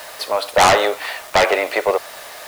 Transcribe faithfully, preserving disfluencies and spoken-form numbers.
its most value by getting people to